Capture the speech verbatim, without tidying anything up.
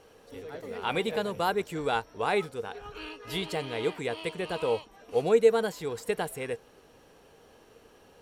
アメリカのバーベキューはワイルドだ。じいちゃんがよくやってくれたと思い出話をしてたせいで